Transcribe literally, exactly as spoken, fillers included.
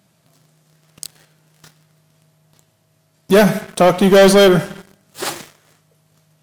Yeah, talk to you guys later.